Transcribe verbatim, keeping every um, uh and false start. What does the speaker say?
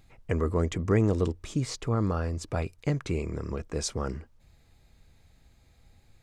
And we're going to bring a little peace to our minds by emptying them with this one.